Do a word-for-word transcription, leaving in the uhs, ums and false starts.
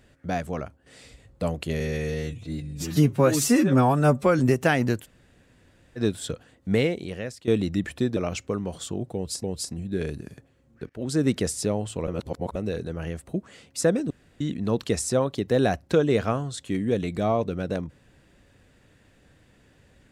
Ben voilà. Donc, euh, les, ce qui est possible, aussi, mais on n'a pas le détail de tout. de tout ça. Mais il reste que les députés de Lâche pas le morceau continuent de, de, de poser des questions sur le métropole de, de Marie-Ève Proulx. Puis ça amène aussi une autre question qui était la tolérance qu'il y a eu à l'égard de Mme